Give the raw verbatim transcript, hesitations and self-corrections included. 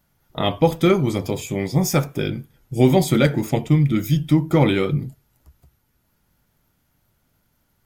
Un porteur aux intentions incertaines revend ce lac au fantôme de Vito Corleone.